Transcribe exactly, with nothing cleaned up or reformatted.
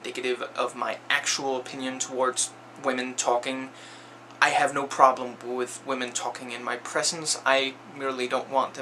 indicative of my actual opinion towards women talking. I have no problem with women talking in my presence. I merely don't want them